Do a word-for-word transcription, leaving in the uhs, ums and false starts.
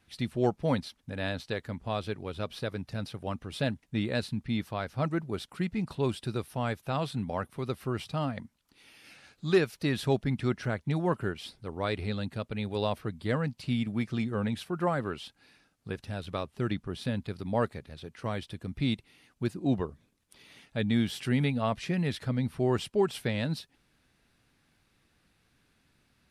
sixty-four points. The NASDAQ Composite was up seven-tenths of one percent. The S and P five hundred was creeping close to the five thousand mark for the first time. Lyft is hoping to attract new workers. The ride-hailing company will offer guaranteed weekly earnings for drivers. Lyft has about thirty percent of the market as it tries to compete with Uber. A new streaming option is coming for sports fans.